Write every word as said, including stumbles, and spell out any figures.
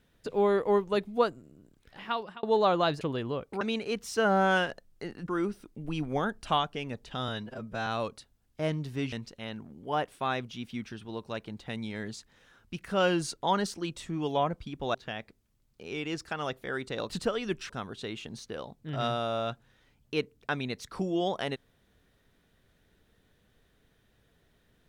or or like what? How how will our lives actually look? I mean, it's uh, truth. We weren't talking a ton about end vision and what five G futures will look like in ten years, because honestly, to a lot of people at tech, it is kind of like fairy tale. To tell you the true conversation, still, mm-hmm. uh, it. I mean, it's cool and. It,